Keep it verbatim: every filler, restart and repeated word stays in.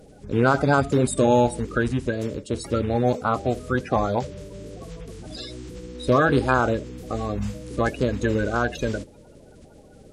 And you're not going to have to install some crazy thing. It's just a normal Apple free trial. So I already had it, um, so I can't do it. I actually ended up